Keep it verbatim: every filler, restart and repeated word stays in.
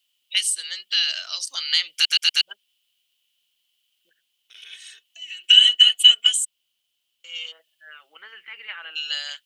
تحس إن أنت أصلًا نايم أيوه أنت نايم تلات ساعات بس آآ ونازل تجري على ال